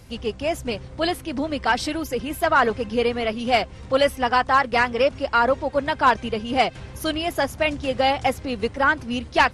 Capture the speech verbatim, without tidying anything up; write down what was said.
के केस में पुलिस की भूमिका शुरू से ही सवालों के घेरे में रही है। पुलिस लगातार गैंग रेप के आरोपों को नकारती रही है। सुनिए सस्पेंड किए गए एसपी विक्रांत वीर क्या